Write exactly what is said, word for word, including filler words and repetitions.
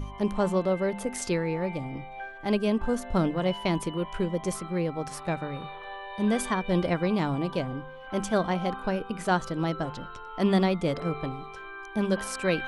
and puzzled over its exterior again, and again postponed what I fancied would prove a disagreeable discovery. And this happened every now and again, until I had quite exhausted my budget, and then I did open it, and looked straight